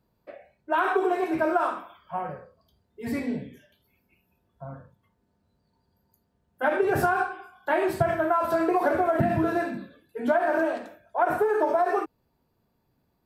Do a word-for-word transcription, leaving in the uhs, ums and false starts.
Plan book लेके निकलना hard है, इजी नहीं है, हार्ड है। फैमिली के साथ टाइम स्पेंड करना, आप संडे को घर पे बैठे पूरे दिन एंजॉय कर रहे हैं और फिर दोपहर को